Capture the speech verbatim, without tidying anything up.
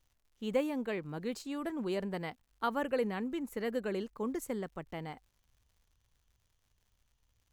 இதயங்கள் மகிழ்ச்சியுடன் உயர்ந்தன, அவர்களின் அன்பின் சிறகுகளில் கொண்டு செல்லப்பட்டன.